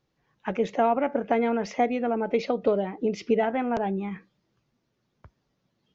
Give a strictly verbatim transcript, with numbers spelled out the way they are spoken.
Aquesta obra pertany a una sèrie de la mateixa autora, inspirada en l'aranya.